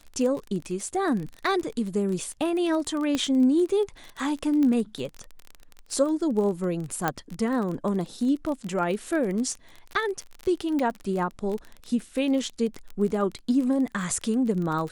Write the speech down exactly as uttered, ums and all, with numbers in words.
till it is done, and if there is any alteration needed, I can make it." So the Wolverine sat down on a heap of dry ferns, and, picking up the apple, he finished it without even asking the mouse